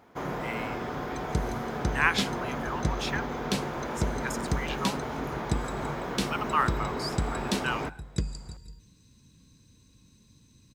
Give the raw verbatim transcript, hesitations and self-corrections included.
a nationally available chip. So I guess it's regional. Live and learn, folks. I didn't know that.